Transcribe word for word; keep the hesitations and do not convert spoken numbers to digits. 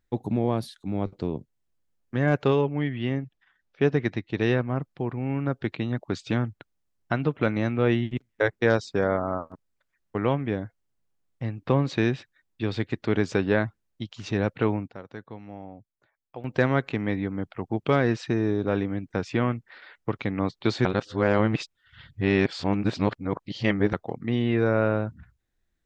¿O cómo vas? ¿Cómo va todo? Mira, todo muy bien. Fíjate que te quería llamar por una pequeña cuestión. Ando planeando ahí un viaje hacia Colombia. Entonces, yo sé que tú eres de allá y quisiera preguntarte como un tema que medio me preocupa es eh, la alimentación, porque no, yo sé las guayabemas eh, son de no, no origen de la comida,